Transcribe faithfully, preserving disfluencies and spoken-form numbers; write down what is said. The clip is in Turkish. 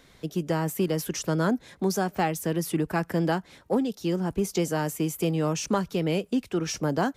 İddiasıyla suçlanan Muzaffer Sarısülük hakkında on iki yıl hapis cezası isteniyor. Mahkeme ilk duruşmada